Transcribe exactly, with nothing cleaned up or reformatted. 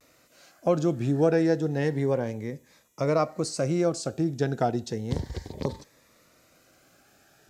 और जो व्यूअर है या जो नए व्यूअर आएंगे, अगर आपको सही और सटीक जानकारी चाहिए तो